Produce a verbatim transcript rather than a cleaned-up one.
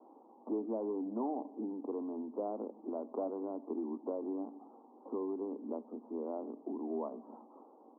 que es la de no incrementar la carga tributaria sobre la sociedad uruguaya.